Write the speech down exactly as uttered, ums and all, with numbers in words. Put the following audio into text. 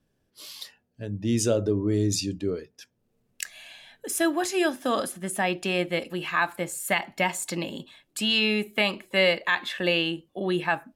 And these are the ways you do it. So what are your thoughts of this idea that we have this set destiny? Do you think that actually we have